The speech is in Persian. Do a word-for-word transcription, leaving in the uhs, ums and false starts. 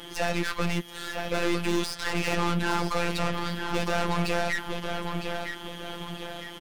تعریف کنید برای دوست نگران همکارتان یا درمانگر